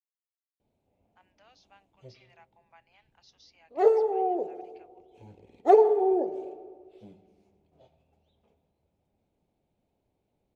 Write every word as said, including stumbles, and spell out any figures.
Ambdós van considerar convenient associar aquest espai amb la Bricabull.